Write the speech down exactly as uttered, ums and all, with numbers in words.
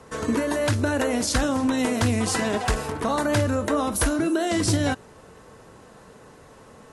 دلت برای شومشه کار رو باب سرمشه